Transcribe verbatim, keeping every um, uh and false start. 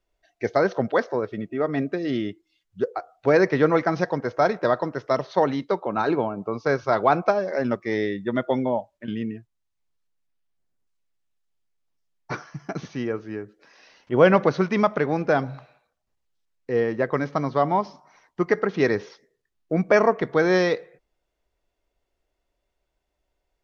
que está descompuesto definitivamente y yo, puede que yo no alcance a contestar y te va a contestar solito con algo. Entonces aguanta en lo que yo me pongo en línea. Sí, así es. Y bueno, pues última pregunta. Eh, ya con esta nos vamos. ¿Tú qué prefieres? ¿Un perro que puede